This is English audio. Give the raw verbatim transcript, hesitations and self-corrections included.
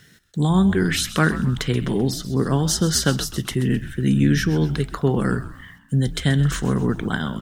Longer Spartan tables were also substituted for the usual decor in the ten-forward lounge.